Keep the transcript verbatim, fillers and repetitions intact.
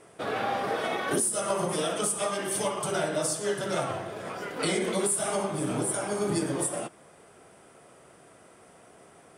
We stand up for me. I'm just having fun tonight. I swear to God. Hey, we stand up for me. We stand up for me.